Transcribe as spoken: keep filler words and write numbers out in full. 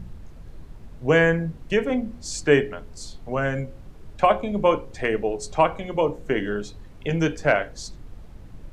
When giving statements, when talking about tables, talking about figures in the text,